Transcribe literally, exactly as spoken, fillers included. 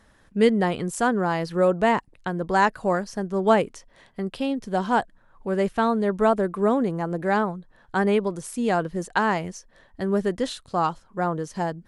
Midnight and Sunrise rode back on the black horse and the white, and came to the hut, where they found their brother groaning on the ground, unable to see out of his eyes, and with a dishcloth round his head.